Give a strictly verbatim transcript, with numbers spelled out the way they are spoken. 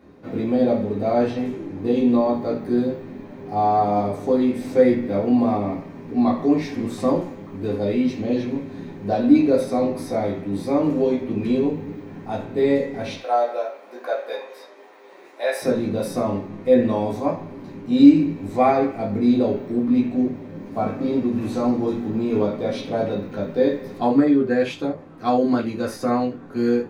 Primeira abordagem, dei nota que ah, foi feita uma, uma construção de raiz mesmo da ligação que sai do Zango oito mil até a estrada de Catete. Essa ligação é nova e vai abrir ao público partindo do Zango oito mil até a estrada de Catete. Ao meio desta há uma ligação que